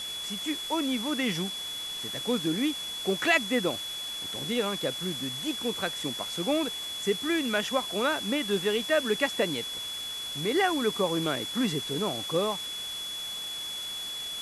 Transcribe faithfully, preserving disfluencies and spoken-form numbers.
situe au niveau des joues. C'est à cause de lui qu'on claque des dents. Autant dire hein, qu'à plus de dix contractions par seconde, c'est plus une mâchoire qu'on a, mais de véritables castagnettes. Mais là où le corps humain est plus étonnant encore,